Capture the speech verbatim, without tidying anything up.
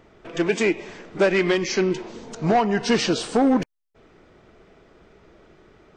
activity that he mentioned, more nutritious food.